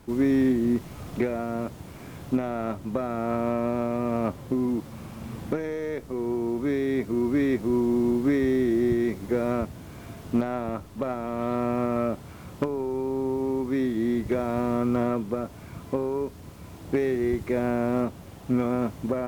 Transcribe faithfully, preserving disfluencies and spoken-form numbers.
we ga na ba hu we hu we hu we hu we ga na ba hu we ga na ba hu we ga na ba